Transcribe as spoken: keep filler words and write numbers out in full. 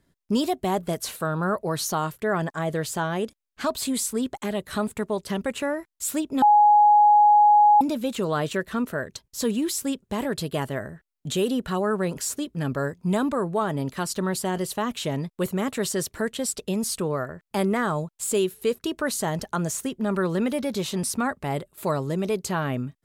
Need a bed that's firmer or softer on either side? Helps you sleep at a comfortable temperature? Sleep Number individualize your comfort so you sleep better together. J D Power ranks Sleep Number number one in customer satisfaction with mattresses purchased in-store. And now, save fifty percent on the Sleep Number Limited Edition Smart Bed for a limited time.